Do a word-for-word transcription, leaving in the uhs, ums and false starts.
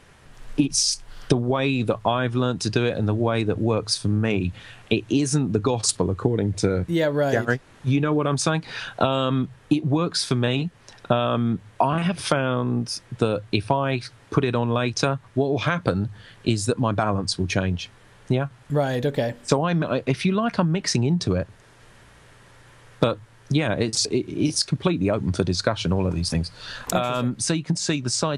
it's the way that I've learned to do it and the way that works for me. It isn't the gospel, according to yeah, right. Gary. You know what I'm saying? Um, it works for me. Um, I have found that if I put it on later, what will happen is that my balance will change. Yeah. Right. Okay. So I'm, if you like, I'm mixing into it. But yeah, it's it, it's completely open for discussion. All of these things. Um, so you can see the side.